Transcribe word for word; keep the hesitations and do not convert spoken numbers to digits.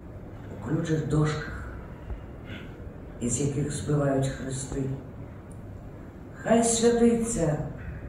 у колючих дошках, із яких збивають хрести. Хай святиться